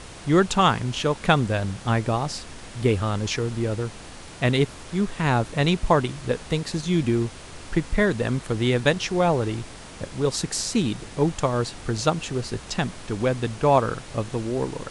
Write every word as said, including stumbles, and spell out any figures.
"Your time shall come then, Aigos," Gahan assured the other, "and if you have any party that thinks as you do, prepare them for the eventuality that will succeed Otar's presumptuous attempt to wed the daughter of the warlord."